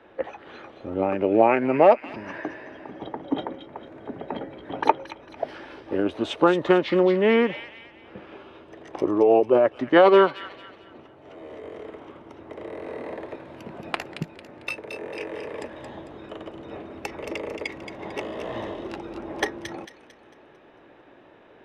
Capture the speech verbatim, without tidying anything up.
We're going to line them up. There's the spring tension we need. Put it all back together.